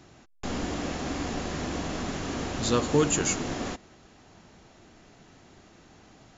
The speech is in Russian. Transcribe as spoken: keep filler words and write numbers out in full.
захочешь